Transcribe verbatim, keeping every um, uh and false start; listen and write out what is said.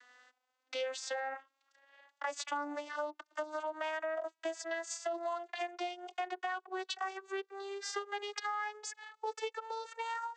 Dear sir, I strongly hope the little matter of business so long pending and about which I have written you so many times will take a move now.